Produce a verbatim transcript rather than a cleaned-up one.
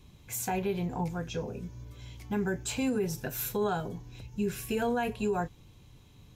excited and overjoyed. Number two is the flow. You feel like you are